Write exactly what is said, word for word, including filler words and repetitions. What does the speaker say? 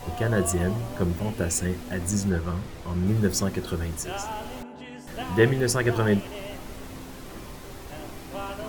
canadienne comme fantassin à dix-neuf ans en mille neuf cent quatre-vingt-dix. Dès mille neuf cent quatre-vingt-dix,